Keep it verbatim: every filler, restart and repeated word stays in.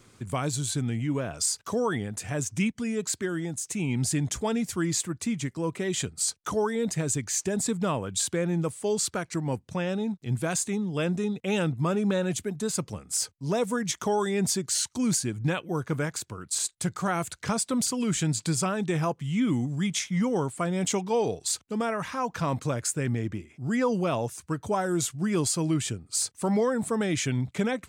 Advisors in the U S, Corient has deeply experienced teams in twenty-three strategic locations. Corient has extensive knowledge spanning the full spectrum of planning, investing, lending, and money management disciplines. Leverage Corient's exclusive network of experts to craft custom solutions designed to help you reach your financial goals, no matter how complex they may be. Real wealth requires real solutions. For more information, connect